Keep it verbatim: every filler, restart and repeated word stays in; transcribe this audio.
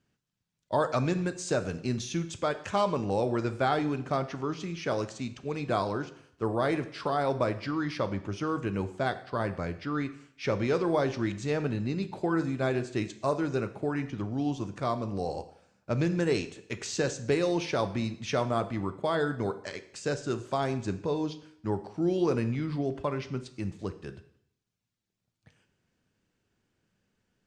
Our Amendment seven, in suits by common law where the value in controversy shall exceed twenty dollars, the right of trial by jury shall be preserved, and no fact tried by a jury shall be otherwise reexamined in any court of the United States other than according to the rules of the common law. Amendment eight, excess bail shall be shall not be required, nor excessive fines imposed, nor cruel and unusual punishments inflicted.